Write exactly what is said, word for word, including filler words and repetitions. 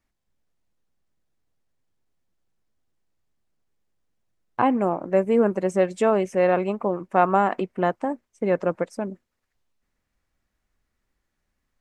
Ah, no, les digo, entre ser yo y ser alguien con fama y plata, sería otra persona.